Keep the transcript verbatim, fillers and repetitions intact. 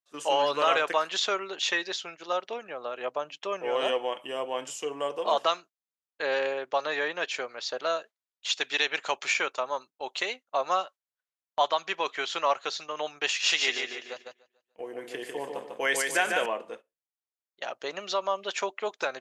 Onlar yabancı artık... server şeyde sunucularda oynuyorlar. Yabancı da oynuyorlar. O yaba- yabancı serverlarda var. Adam e, bana yayın açıyor mesela. İşte birebir kapışıyor, tamam okey, ama adam bir bakıyorsun arkasından on beş kişi geliyor. Oyunun keyfi orada. O eskiden de vardı. Ya benim zamanımda çok yoktu hani.